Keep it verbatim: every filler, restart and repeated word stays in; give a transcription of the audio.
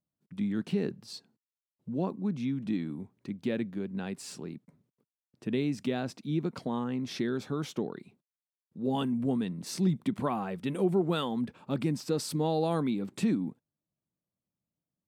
do your kids. What would you do to get a good night's sleep? Today's guest, Eva Klein, shares her story. One woman, sleep-deprived and overwhelmed against a small army of two.